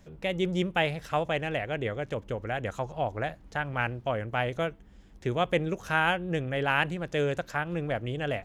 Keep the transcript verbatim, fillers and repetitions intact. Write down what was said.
แกยิ้มยิ้มไปให้เขาไปนั่นแหละก็เดี๋ยวก็จบจบแล้วเดี๋ยวเขาก็ออกแล้วช่างมันปล่อยมันไปก็ถือว่าเป็นลูกค้าหนึ่งในร้านที่มาเจอสักครั้งหนึ่งแบบนี้นั่นแหละ